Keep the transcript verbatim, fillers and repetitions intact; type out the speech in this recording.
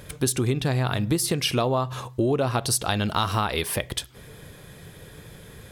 Bist du hinterher ein bisschen schlauer oder hattest einen Aha-Effekt?